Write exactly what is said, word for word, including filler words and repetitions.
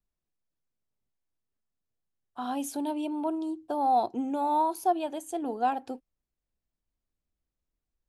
Ay, suena bien bonito. No sabía de ese lugar. ¿Tú